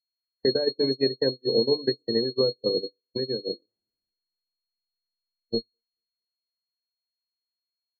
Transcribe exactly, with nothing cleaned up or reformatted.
feda etmemiz gereken bir on on beş senemiz var sanırım. Ne diyorsun?